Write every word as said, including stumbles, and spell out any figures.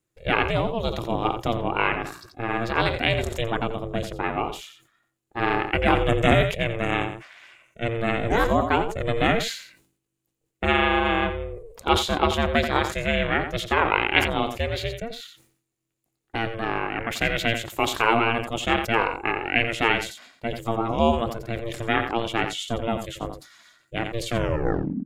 Ja, die hobbelde toch wel, toch wel aardig. Uh, dat is eigenlijk het enige team waar dat nog een beetje bij was. Uh, en die hadden een deuk in, uh, in, uh, in de voorkant, in de neus. Uh, als, als er een beetje hard gereden werd, dus daar waren echt wel wat kinderziektes. En uh, Mercedes heeft zich vastgehouden aan het concept. Ja, uh, enerzijds denk je van waarom, want het heeft niet gewerkt. Anderzijds is het ook logisch, want je hebt niet zo